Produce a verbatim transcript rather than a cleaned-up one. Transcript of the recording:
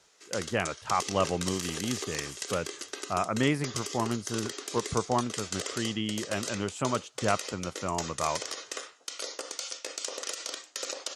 again, a top-level movie these days. But uh, amazing performances, performances MacReady, and, and there's so much depth in the film about